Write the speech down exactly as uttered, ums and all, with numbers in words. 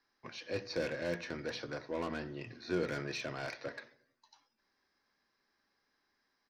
S egyszerre elcsöndesedett valamennyi, zörrenni sem mertek.